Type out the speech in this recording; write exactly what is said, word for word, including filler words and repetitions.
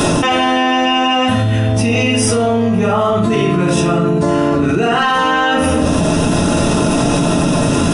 ที่ทรงยอมพลีประชนและ